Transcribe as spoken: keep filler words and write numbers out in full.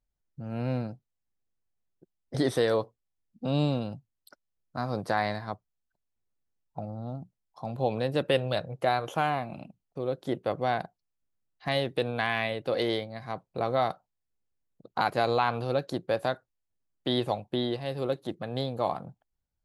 อืมดีเซลอืมน่าสนใจนะครับของของผมเนี่ยจะเป็นเหมือนการสร้างธุรกิจแบบว่าให้เป็นนายตัวเองนะครับแล้วก็อาจจะรันธุรกิจไปสักปีสองปีให้ธุรกิจมันนิ่งก่อน